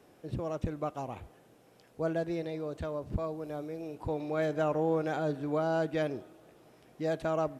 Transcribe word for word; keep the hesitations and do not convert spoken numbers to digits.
في سورة البقرة: والذين يتوفون منكم ويذرون أزواجا يتربصن